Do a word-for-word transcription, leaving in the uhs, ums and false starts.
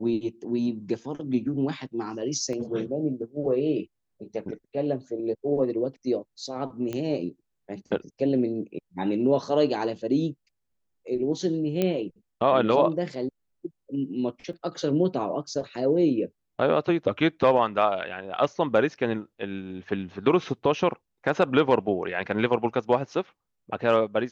ويبقى فرق جون واحد مع باريس سان جيرمان اللي هو ايه. انت بتتكلم في اللي هو دلوقتي صعد نهائي، فانت بتتكلم ان يعني ان هو خرج على فريق اللي وصل نهائي. اه اللي النظام هو ده خلى ماتشات اكثر متعه واكثر حيويه. ايوه اكيد اكيد طبعا. ده يعني اصلا باريس كان ال... ال... في ال- في دور ال ستاشر كسب ليفربول، يعني كان ليفربول كسب واحد صفر، بعد كده باريس